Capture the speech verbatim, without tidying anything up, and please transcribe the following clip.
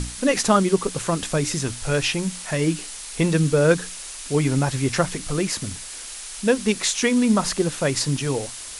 The next time you look at the front faces of Pershing, Haig, Hindenburg, or even that of your traffic policeman, note the extremely muscular face and jaw,